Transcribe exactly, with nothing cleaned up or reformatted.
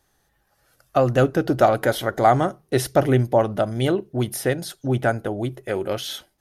El deute total que es reclama és per l'import de mil vuit-cents vuitanta-vuit euros.